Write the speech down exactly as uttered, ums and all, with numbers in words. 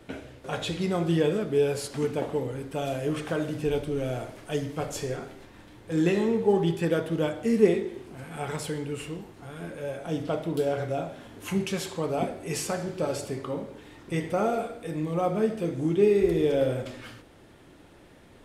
Atsekin handia da, beraz guetako eta euskal literatura aipatzea. Lehengo literatura ere, arrazoin duzu, aipatu behar da, funtsezkoa da, ezaguta azteko, eta nolabait gure